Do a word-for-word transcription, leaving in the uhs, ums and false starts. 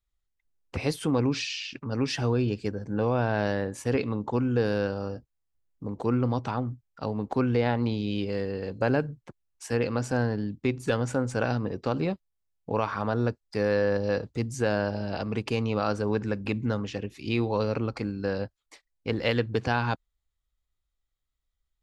تحسه ملوش ملوش هوية كده، اللي هو سارق من كل من كل مطعم، أو من كل يعني آه، بلد. سارق مثلا البيتزا، مثلا سرقها من إيطاليا، وراح عمل لك آه، بيتزا أمريكاني بقى، زود لك جبنة مش عارف إيه، وغير لك ال- القالب بتاعها.